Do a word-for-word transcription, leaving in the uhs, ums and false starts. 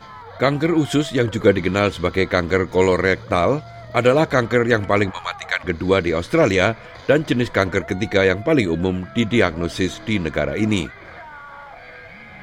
Kanker usus yang juga dikenal sebagai kanker kolorektal adalah kanker yang paling mematikan kedua di Australia dan jenis kanker ketiga yang paling umum didiagnosis di negara ini.